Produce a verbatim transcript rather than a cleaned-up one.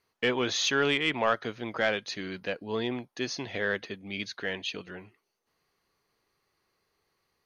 It was surely a mark of ingratitude that William disinherited Mead's grandchildren.